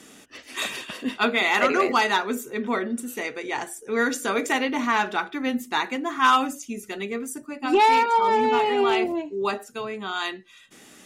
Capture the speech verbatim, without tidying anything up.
Okay, I don't Anyways. know why that was important to say, but yes, we're so excited to have Doctor Vince back in the house. He's going to give us a quick update. Yay! Tell me about your life, what's going on.